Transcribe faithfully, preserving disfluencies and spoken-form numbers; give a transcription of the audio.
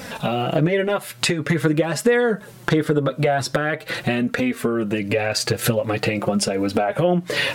Uh, I made enough to pay for the gas there, pay for the gas back, and pay for the gas to fill up my tank once I was back home.